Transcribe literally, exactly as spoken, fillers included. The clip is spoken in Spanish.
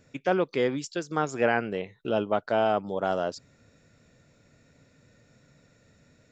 Ahorita lo que he visto es más grande, la albahaca morada.